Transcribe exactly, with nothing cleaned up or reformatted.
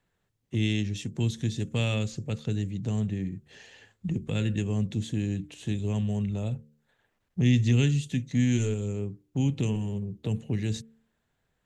Et je suppose que c'est pas, c'est pas très évident de, de parler devant tout ce, tout ce grand monde-là. Mais je dirais juste que euh, pour ton, ton projet,